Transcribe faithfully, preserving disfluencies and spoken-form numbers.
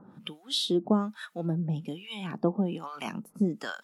读时光，我们每个月啊都会有两次的